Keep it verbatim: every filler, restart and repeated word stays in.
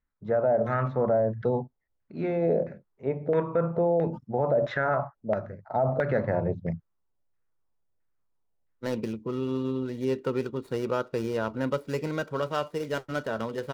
ज्यादा एडवांस हो रहा है, तो ये एक तौर पर तो बहुत अच्छा बात है। आपका क्या ख्याल है इसमें? नहीं, बिल्कुल, ये तो बिल्कुल सही बात कही है आपने। बस लेकिन मैं थोड़ा सा आपसे ये जानना चाह रहा हूँ, जैसा